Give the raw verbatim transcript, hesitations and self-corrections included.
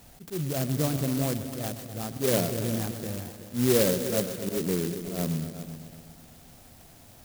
You could um, go into more depth about yeah. getting out there. Yes, absolutely. Um,